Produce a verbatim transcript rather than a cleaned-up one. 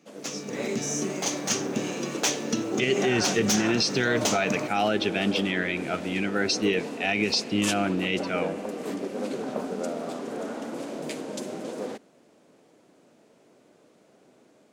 It is administered by the College of Engineering of the University of Agostinho Neto.